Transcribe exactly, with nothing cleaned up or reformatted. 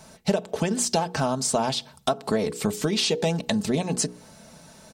Hit up quince.com slash upgrade for free shipping and three hundred sixty